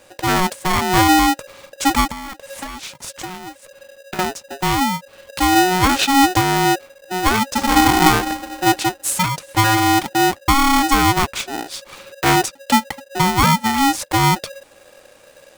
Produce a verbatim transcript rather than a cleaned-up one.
powered for a moment to gather fresh strength, and then came rushing down right to the log, which it set flying in all directions and took the reverie spot.